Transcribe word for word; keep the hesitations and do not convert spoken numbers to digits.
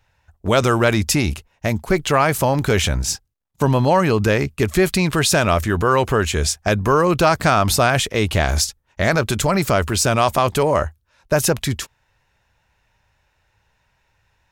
weather-ready teak, and quick-dry foam cushions. For Memorial Day, get fifteen percent off your Burrow purchase at burrow.com slash ACAST and up to twenty-five percent off outdoor. That's up to